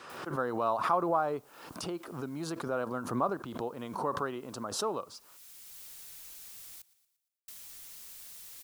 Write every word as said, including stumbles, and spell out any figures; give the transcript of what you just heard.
very well. How do I take the music that I've learned from other people and incorporate it into my solos?